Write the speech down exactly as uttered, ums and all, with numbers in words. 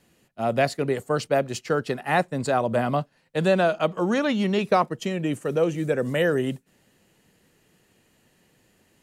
Uh, that's going to be at First Baptist Church in Athens, Alabama. And then a, a really unique opportunity for those of you that are married.